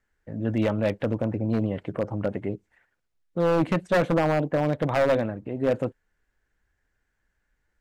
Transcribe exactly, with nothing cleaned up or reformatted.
যদি আমরা একটা দোকান থেকে নিয়ে নিই আর কি, প্রথমটা থেকে। তো এই ক্ষেত্রে আসলে আমার তেমন একটা ভালো লাগে না আর কি, এই যে এত